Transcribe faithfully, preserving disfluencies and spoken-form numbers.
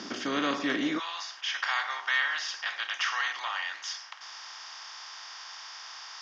the Philadelphia Eagles, Chicago Bears, and the Detroit Lions.